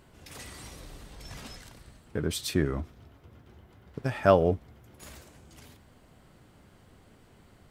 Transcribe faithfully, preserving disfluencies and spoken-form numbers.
Okay, there's two. What the hell?